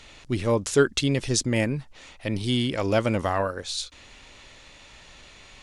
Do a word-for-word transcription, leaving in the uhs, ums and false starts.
We held thirteen of his men, and he eleven of ours.